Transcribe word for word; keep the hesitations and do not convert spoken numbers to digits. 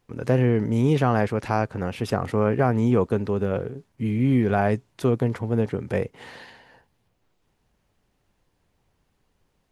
么的，但是名义上来说，他可能是想说让你有更多的余裕来做更充分的准备。